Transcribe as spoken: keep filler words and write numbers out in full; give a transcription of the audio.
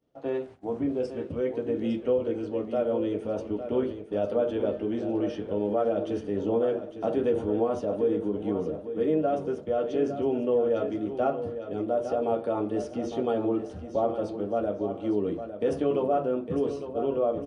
Vorbim despre proiecte de viitor de dezvoltare a unei infrastructuri, de atragere a turismului și promovarea acestei zone atât de frumoase a Văii Gurghiului. Venind astăzi pe acest drum nou reabilitat, mi-am dat seama că am deschis și mai mult poarta spre Valea Gurghiului. Este o dovadă în plus, nu doar